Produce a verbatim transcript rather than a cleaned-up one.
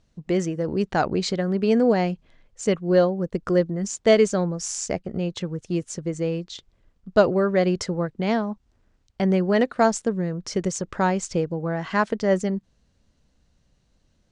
busy that we thought we should only be in the way," said Will with a glibness that is almost second nature with youths of his age. "But we're ready to work now." And they went across the room to the surprise table where a half a dozen